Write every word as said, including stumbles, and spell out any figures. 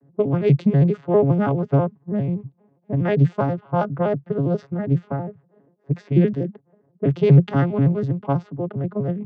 But when eighteen ninety-four went out without rain, and ninety-five, hot, dry, pitiless ninety-five, succeeded it, there came a time when it was impossible to make a living.